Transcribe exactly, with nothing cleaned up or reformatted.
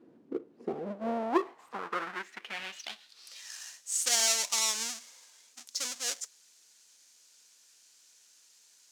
So we'll go to his the camera stuff. So um, Tim Holtz